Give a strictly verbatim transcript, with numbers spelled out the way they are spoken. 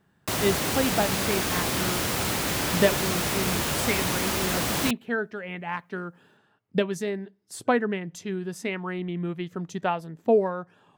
is played by the same actor that was in Sam Raimi, you know, the same character and actor that was in Spider-Man two, the Sam Raimi movie from two thousand four,